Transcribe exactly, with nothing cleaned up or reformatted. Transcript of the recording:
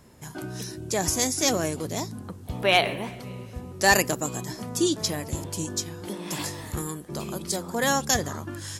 じゃあ先生は英語で Bear 誰がバカだ Teacher だよ Teacher あんたじゃあこれわかるだろ